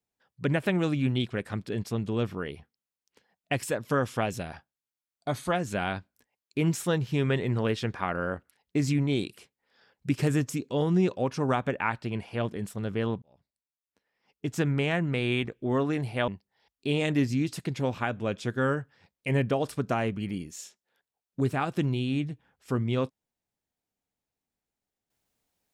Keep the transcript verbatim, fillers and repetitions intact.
but nothing really unique when it comes to insulin delivery, except for Afrezza. Afrezza, insulin human inhalation powder, is unique because it's the only ultra-rapid acting inhaled insulin available. It's a man-made, orally inhaled, and is used to control high blood sugar in adults with diabetes, without the need for meal